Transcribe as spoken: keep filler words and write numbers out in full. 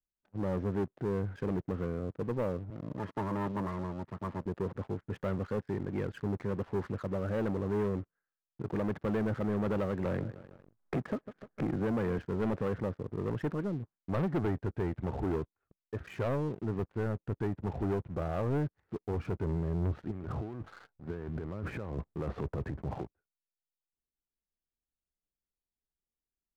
מהזווית של המתמחה, אותו דבר, יש פרנויות בלילה, וצריך לעשות ניתוח דחוף בשתיים וחצי, מגיע איזשהו מקרה דחוף לחדר ההלם או למיון, וכולם מתפלאים איך אני עומד על הרגליים. כי זה מה יש, וזה מה צריך לעשות, וזה מה שהתרגלנו. מה לגבי תתי התמחויות? אפשר לבצע תתי התמחויות בארץ, או שאתם נוסעים לחול, ובמה אפשר לעשות תת התמחות?